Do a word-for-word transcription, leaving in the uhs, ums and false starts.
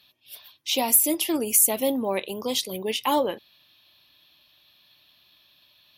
She has since released seven more English-language albums.